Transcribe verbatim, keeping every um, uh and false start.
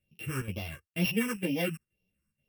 care about. As one of the leg